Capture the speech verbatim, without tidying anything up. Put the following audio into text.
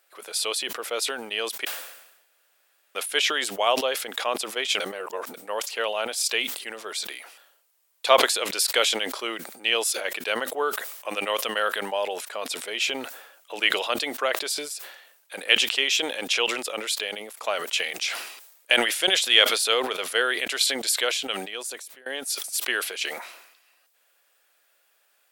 with Associate Professor Niels P. the Fisheries, Wildlife, and Conservation at North Carolina State University. Topics of discussion include Niels' academic work on the North American model of conservation, illegal hunting practices, and education and children's understanding of climate change. And we finished the episode with a very interesting discussion of Niels' experience spearfishing.